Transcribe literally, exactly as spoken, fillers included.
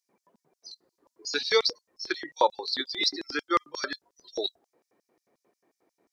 The first three bubbles you twist in the bird body fall.